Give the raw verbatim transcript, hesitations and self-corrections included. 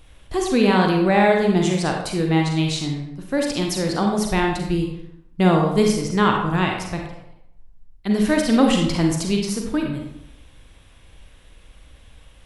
Thus reality rarely measures up to imagination. The first answer is almost bound to be, no, this is not what I expected. And the first emotion tends to be disappointment.